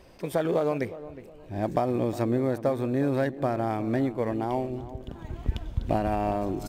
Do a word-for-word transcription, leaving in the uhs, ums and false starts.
¿Un saludo a dónde? Allá para los amigos de Estados Unidos, ahí para Meño Coronado, para